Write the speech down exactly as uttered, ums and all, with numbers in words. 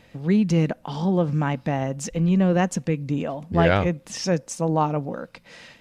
redid all of my beds. And, you know, that's a big deal. Like yeah. it's, it's a lot of work.